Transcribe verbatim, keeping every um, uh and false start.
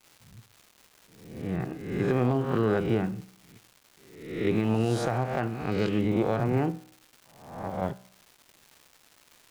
Ya, itu memang perlu latihan. Ingin mengusahakan agar menjadi orang yang